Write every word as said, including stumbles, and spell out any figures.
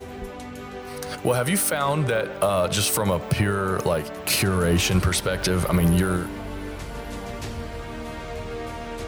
Well, have you found that uh, just from a pure like curation perspective, I mean, you're